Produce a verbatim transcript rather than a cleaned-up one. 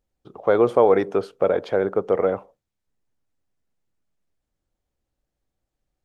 Juegos favoritos para echar el cotorreo.